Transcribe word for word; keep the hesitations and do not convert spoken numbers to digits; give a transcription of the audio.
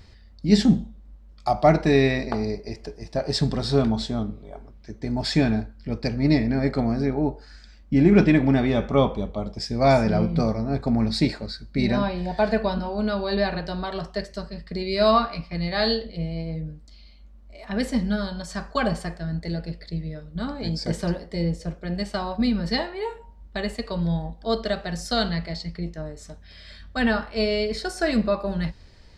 Y es un, aparte, eh, esta- esta- es un proceso de emoción, digamos, te, te emociona, lo terminé, ¿no? Es como decir, uh, y el libro tiene como una vida propia, aparte, se va del Sí. autor, ¿no? Es como los hijos, se No, piran. y aparte cuando uno vuelve a retomar los textos que escribió, en general, eh, a veces no, no se acuerda exactamente lo que escribió, ¿no? Y te, Exacto. sor- te sorprendes a vos mismo. Y dices, ah, mira, parece como otra persona que haya escrito eso. Bueno, eh, yo soy un poco una